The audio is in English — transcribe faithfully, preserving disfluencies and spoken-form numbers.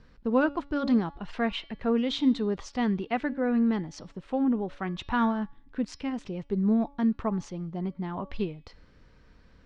The work of building up afresh a coalition to withstand the ever-growing menace of the formidable French power could scarcely have been more unpromising than it now appeared.